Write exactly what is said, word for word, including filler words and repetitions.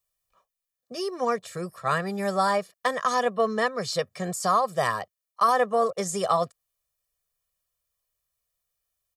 Need more true crime in your life? An Audible membership can solve that. Audible is the ultimate.